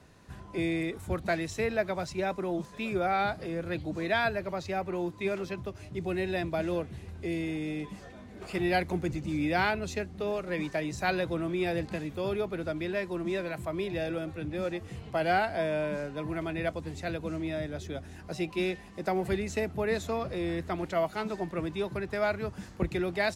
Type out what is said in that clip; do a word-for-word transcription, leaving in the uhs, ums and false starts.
Eh, fortalecer la capacidad productiva, eh, recuperar la capacidad productiva, ¿no es cierto?, y ponerla en valor, eh, generar competitividad, ¿no es cierto?, revitalizar la economía del territorio, pero también la economía de las familias, de los emprendedores, para eh, de alguna manera potenciar la economía de la ciudad. Así que estamos felices por eso, eh, estamos trabajando, comprometidos con este barrio, porque lo que hace